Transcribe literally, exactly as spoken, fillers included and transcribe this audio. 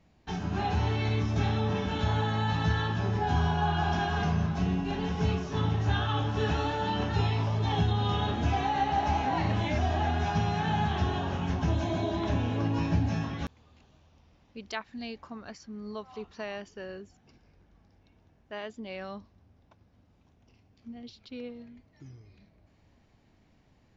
We definitely come to some lovely places. There's Neil. And there's Jill.